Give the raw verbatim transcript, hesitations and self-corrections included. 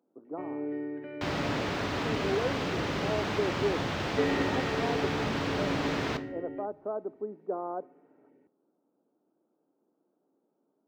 with God. Paul said this, and if I tried to please God,